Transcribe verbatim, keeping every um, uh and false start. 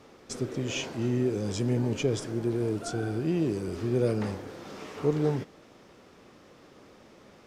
сто тысяч и земельный участок выделяется, и федеральный орган.